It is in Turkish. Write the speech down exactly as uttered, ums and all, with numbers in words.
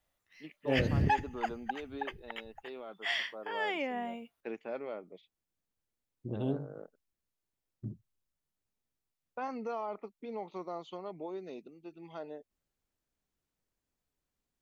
İlk Evet. doksan yedi bölüm diye bir e, şey vardır Kurtlar Ay Vadisi'nde. ay. Kriter vardır. Hı hı. Ee, ben de artık bir noktadan sonra boyun eğdim. Dedim hani